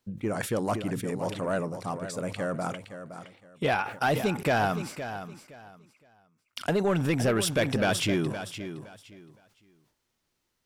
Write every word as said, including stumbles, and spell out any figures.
you know, I feel lucky to be able to write on the topics that I care about. Yeah, I think, um, I think one of the things I respect about you